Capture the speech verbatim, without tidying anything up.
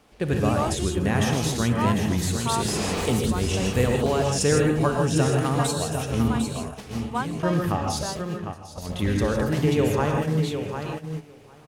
Advised with national strength and resources. Information available at Sarah Partners dot com slash M T R. From costs. Volunteers are everyday Ohioans.